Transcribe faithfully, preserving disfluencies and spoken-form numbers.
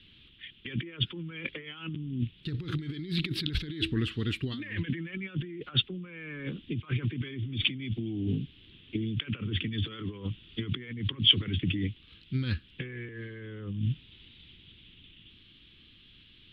Γιατί ας πούμε εάν... Και που εκμηδενίζει και τις ελευθερίες πολλές φορές του άλλου. Ναι, με την έννοια ότι ας πούμε υπάρχει αυτή η περίφημη σκηνή που... η τέταρτη σκηνή στο έργο, η οποία είναι η πρώτη σοκαριστική. Ναι. Ε,